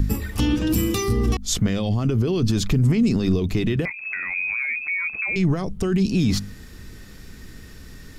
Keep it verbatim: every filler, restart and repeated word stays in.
Smale Honda Village is conveniently located at Route thirty East.